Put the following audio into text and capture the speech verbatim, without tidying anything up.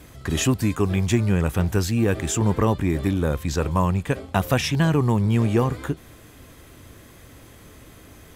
Cresciuti con l'ingegno e la fantasia che sono proprie della fisarmonica, affascinarono New York